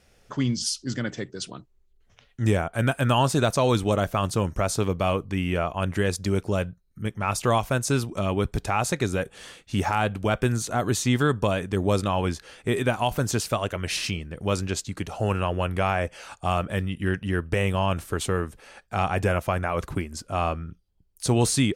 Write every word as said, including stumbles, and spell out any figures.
Queens is going to take this one. Yeah, and and honestly, that's always what I found so impressive about the uh, Andreas Dueck-led McMaster offenses uh, with Potasic, is that he had weapons at receiver, but there wasn't always it, that offense just felt like a machine. It wasn't just you could hone it on one guy, um, and you're you're bang on for sort of uh, identifying that with Queens. Um, so we'll see.